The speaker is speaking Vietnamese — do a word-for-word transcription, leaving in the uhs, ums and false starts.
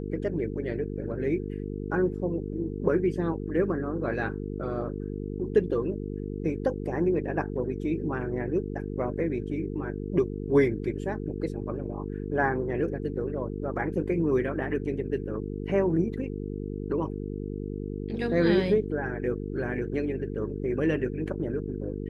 cái trách nhiệm của nhà nước về quản lý. Anh không, bởi vì sao? Nếu mà nó gọi là uh, tin tưởng thì tất cả những người đã đặt vào vị trí mà nhà nước đặt vào cái vị trí mà được quyền kiểm soát một cái sản phẩm nào đó là nhà nước đã tin tưởng rồi, và bản thân cái người đó đã được nhân dân tin tưởng theo lý thuyết, đúng không? Đúng theo rồi. Lý thuyết là được là được nhân dân tin tưởng thì mới lên được đến cấp nhà nước tin tưởng.